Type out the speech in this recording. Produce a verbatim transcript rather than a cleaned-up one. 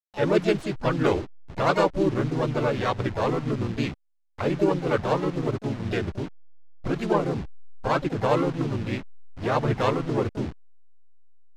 emergency ఫండ్లో దాదాపు రెండు వందల యాభై డాలర్ల నుండి ఐదు వందల డాలర్ల వరకు ఉండేందుకు ప్రతివారం పాతిక డాలర్ల నుండి యాభై డాలర్ల వరకు